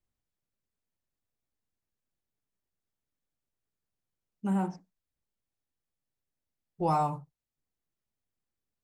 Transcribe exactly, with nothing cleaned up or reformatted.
Ajá. Wow.